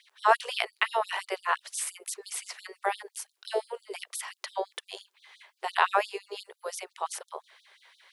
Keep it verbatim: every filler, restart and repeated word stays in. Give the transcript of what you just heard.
Hardly an hour had elapsed since Missus Van Brandt's own lips had told me that our union was impossible.